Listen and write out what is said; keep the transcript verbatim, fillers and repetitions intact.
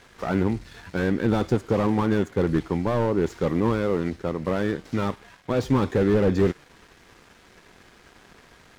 عنهم إذا تذكر ألمانيا يذكر بيكنباور، يذكر نوير، ويذكر برايتنر وأسماء كبيرة جدا.